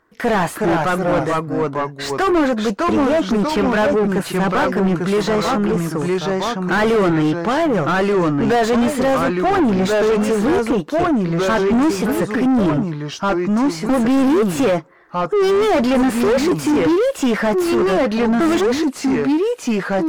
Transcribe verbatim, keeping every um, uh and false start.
Красная погода. погода. Что может быть что приятнее, что чем прогулка с собаками в ближайшем лесу? Алена и Павел Алена даже не сразу Алена, поняли, что эти выкрики поняли, относятся к ним. Относятся Уберите! От... Немедленно, слышите? Уберите их отсюда! Немедленно, слышите? Уберите их отсюда!